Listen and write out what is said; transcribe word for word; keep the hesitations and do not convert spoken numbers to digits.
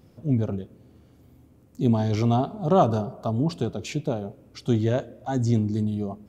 умерли. И моя жена рада тому, что я так считаю, что я один для нее.